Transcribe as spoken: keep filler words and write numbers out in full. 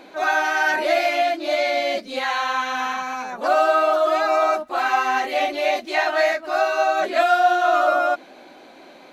Парень идя, о, парень идя,